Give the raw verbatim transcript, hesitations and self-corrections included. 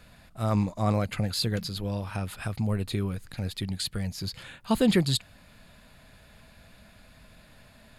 um, on electronic cigarettes as well have, have more to do with kind of student experiences. Health insurance is